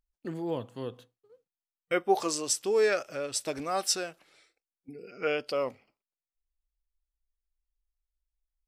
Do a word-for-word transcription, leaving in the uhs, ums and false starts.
Вот, вот. Эпоха застоя, э, стагнация. Это